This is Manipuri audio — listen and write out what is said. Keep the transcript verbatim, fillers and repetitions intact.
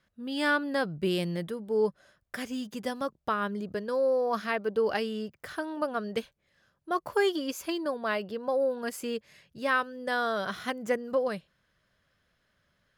ꯃꯤꯌꯥꯝꯅ ꯕꯦꯟꯗ ꯑꯗꯨꯕꯨ ꯀꯔꯤꯒꯤꯗꯃꯛ ꯄꯥꯝꯂꯤꯕꯅꯣ ꯍꯥꯏꯕꯗꯨ ꯑꯩ ꯈꯪꯕ ꯉꯝꯗꯦ꯫ ꯃꯈꯣꯏꯒꯤ ꯏꯁꯩ ꯅꯣꯡꯃꯥꯏꯒꯤ ꯃꯑꯣꯡ ꯑꯁꯤ ꯌꯥꯝꯅ ꯍꯟꯖꯟꯕ ꯑꯣꯏ꯫